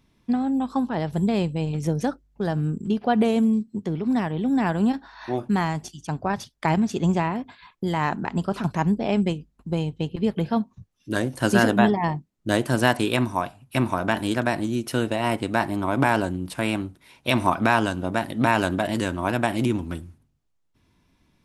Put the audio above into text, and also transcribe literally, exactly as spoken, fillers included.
nó nó không phải là vấn đề về giờ giấc là đi qua đêm từ lúc nào đến lúc nào đâu nhá, Đúng rồi. mà chỉ chẳng qua chỉ, cái mà chị đánh giá ấy, là bạn ấy có thẳng thắn với em về về về cái việc đấy không. Đấy thật Ví ra dụ thì như bạn, là đấy thật ra thì em hỏi em hỏi bạn ấy là bạn ấy đi chơi với ai thì bạn ấy nói ba lần cho em. Em hỏi ba lần và bạn ấy ba lần bạn ấy đều nói là bạn ấy đi một mình.